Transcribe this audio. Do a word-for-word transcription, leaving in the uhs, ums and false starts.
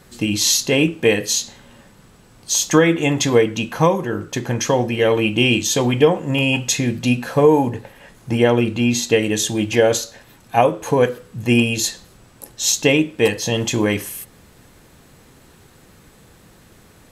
the state bits straight into a decoder to control the L E D. So we don't need to decode the L E D status. We just output these state bits into a